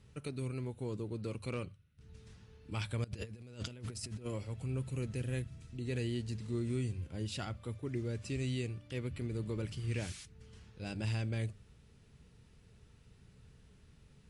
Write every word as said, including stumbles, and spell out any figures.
marka duurnimo kooda ugu door karoon maxkamadda ciidamada qalabka sida oo xukunno ku radarag dhiganaya jidgooyooyin ay shacabka ku dhibaateynayeen qayb ka mid ah gobolka Hiiraan laamaha